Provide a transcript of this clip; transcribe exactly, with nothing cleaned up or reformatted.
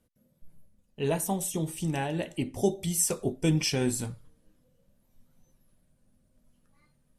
L'ascension finale est propice aux puncheuses.